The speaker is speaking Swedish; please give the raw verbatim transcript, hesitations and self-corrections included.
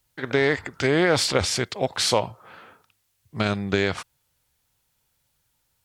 Det, det är stressigt också. Men det är